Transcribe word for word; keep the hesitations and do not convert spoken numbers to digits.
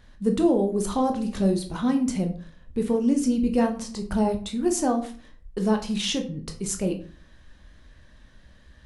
The door was hardly closed behind him before Lizzie began to declare to herself that he shouldn't escape.